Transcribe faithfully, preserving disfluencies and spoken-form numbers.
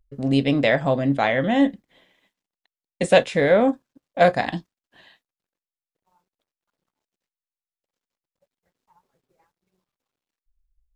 leaving their home environment. Is that true? Okay.